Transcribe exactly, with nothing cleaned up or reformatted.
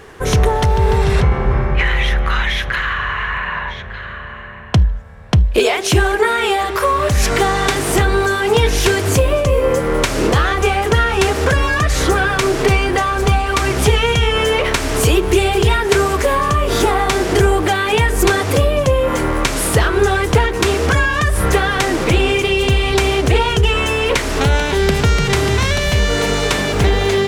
Я же кошка. Я черная кошка, со мной не шути. Наверное, в прошлом ты дал мне уйти. Теперь я другая, другая, смотри. Со мной так непросто, бери или беги.